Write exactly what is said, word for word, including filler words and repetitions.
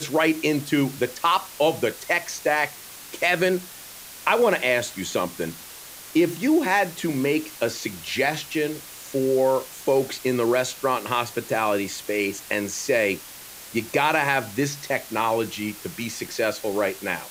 right into the top of the tech stack. Kevin, I want to ask you something. If you had to make a suggestion for folks in the restaurant and hospitality space and say, you got to have this technology to be successful right now,